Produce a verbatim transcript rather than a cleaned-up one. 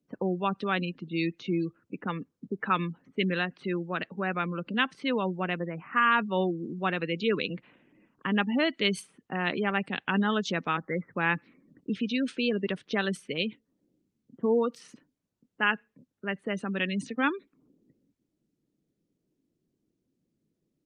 or what do I need to do to become become similar to what whoever I'm looking up to, or whatever they have, or whatever they're doing. And I've heard this, uh, yeah, like an analogy about this, where if you do feel a bit of jealousy towards that, let's say somebody on Instagram,